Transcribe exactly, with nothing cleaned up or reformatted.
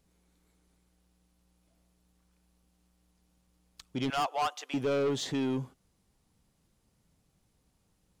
We do not want to be those who